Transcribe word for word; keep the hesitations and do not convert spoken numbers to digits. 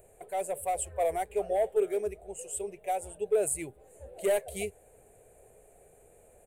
A Casa Fácil Paraná, que é o maior programa de construção de casas do Brasil, que é aqui